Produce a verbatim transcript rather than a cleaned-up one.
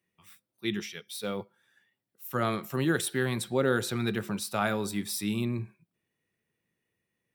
leadership. So from, from your experience, what are some of the different styles you've seen?